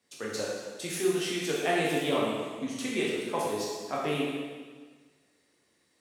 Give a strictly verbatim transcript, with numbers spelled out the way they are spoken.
Sprinter, do you feel the shoes of any of the young whose two years with Coffids have been